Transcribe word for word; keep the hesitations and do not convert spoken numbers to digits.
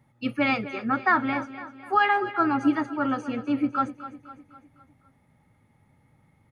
Diferencias notables fueron conocidas por los científicos